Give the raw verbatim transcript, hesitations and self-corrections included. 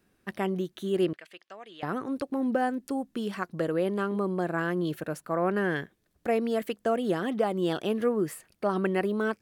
akan dikirim ke Victoria untuk membantu pihak berwenang memerangi virus corona. Premier Victoria Daniel Andrews telah menerima